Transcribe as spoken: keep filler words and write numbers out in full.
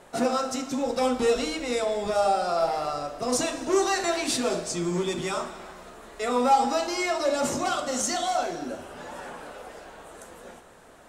Faire un petit tour dans le Berry, mais on va danser une bourrée berrichonne, si vous voulez bien. Et on va revenir de la foire des Héroles.